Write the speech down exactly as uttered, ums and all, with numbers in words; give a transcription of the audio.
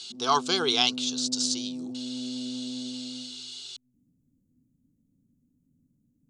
They are very anxious to see you.